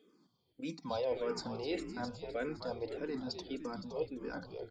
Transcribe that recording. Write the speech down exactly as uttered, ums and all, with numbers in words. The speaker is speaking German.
Wiedmeyer war zunächst ein Verband der Metallindustrie Baden-Württemberg.